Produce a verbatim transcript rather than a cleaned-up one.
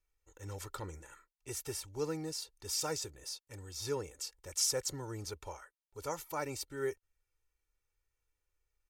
and overcoming them. It's this willingness, decisiveness, and resilience that sets Marines apart. With our fighting spirit,